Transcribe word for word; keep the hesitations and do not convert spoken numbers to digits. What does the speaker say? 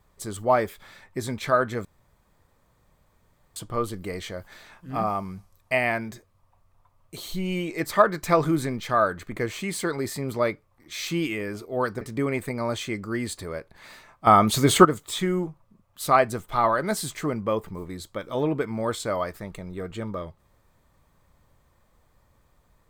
his wife, is in charge of supposed geisha. Mm-hmm. Um, and he, it's hard to tell who's in charge because she certainly seems like she is, or to do anything unless she agrees to it. Um, so there's sort of two sides of power, and this is true in both movies, but a little bit more so, I think, in Yojimbo.